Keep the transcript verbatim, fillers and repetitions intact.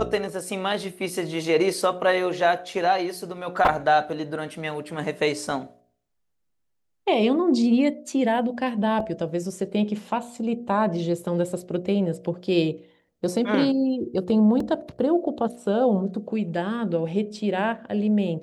tênis assim mais difícil de digerir, só para eu já tirar isso do meu cardápio ali durante minha última refeição? É, eu não diria tirar do cardápio, talvez você tenha que facilitar a digestão dessas proteínas, porque eu Hum, sempre, eu tenho muita preocupação, muito cuidado ao retirar alimentos.